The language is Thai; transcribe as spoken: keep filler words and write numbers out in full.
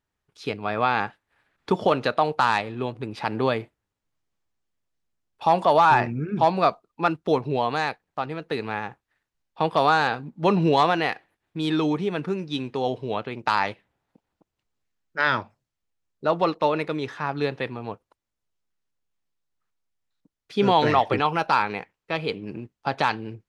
เขียนไว้ว่าทุกคนจะต้องตายรวมถึงฉันด้วยพร้อมกับว่าอืพร้อมมกับมันปวดหัวมากตอนที่มันตื่นมาพร้อมกับว่าบนหัวมันเนี่ยมีรูที่มันเพิ่งยิงตัวหัวตัวเองตายอ้าวแล้วบนโต๊ะเนี่ยก็มีคราบเลือดเต็มไปหมดพี่เออมองออกไปแปลกดินอกหน้าต่างเนี่ยก็เห็นพระจันทร์